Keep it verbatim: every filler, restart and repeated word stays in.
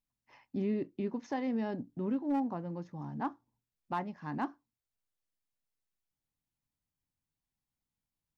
일, 일곱 살이면 놀이공원 가는 거 좋아하나? 많이 가나?